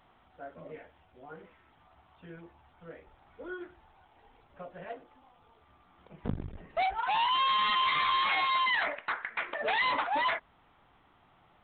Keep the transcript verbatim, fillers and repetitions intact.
Start from here. One, two, three. Cut the head.